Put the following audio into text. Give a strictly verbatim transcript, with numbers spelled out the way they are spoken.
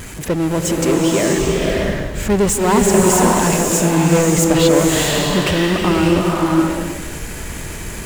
I've been able to do here. For this last episode, I have someone very special who came on